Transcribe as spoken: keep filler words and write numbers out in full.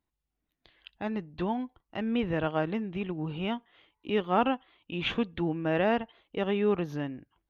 Ad neddu am iderɣalen di lewhi, iɣer icudd umrar iɣ yurzen.